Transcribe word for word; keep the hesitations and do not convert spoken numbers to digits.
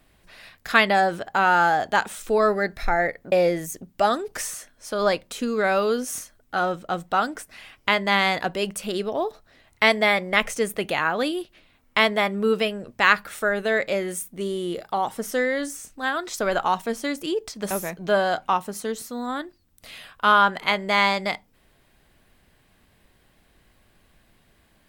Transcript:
kind of uh, that forward part is bunks. So like two rows of, of bunks, and then a big table. And then next is the galley. And then moving back further is the officers' lounge. So where the officers eat, the, okay. the officers' salon. Um, and then